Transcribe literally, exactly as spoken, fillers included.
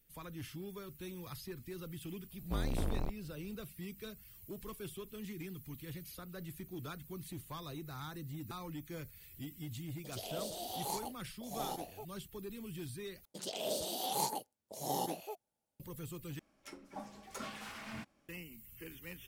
fala de chuva, eu tenho a certeza absoluta que mais feliz ainda fica o professor Tangerino, porque a gente sabe da dificuldade quando se fala aí da área de hidráulica e, e de irrigação, e foi uma chuva, nós poderíamos dizer, o professor Tangerino. Sim, felizmente